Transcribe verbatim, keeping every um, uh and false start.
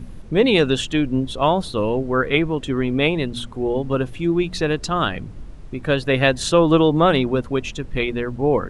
Many of the students also were able to remain in school but a few weeks at a time because they had so little money with which to pay their board.